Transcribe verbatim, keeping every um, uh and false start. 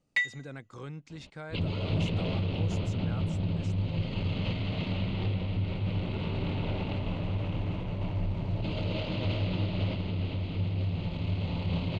es mit einer Gründlichkeit und Ausdauer auszumerzen ist.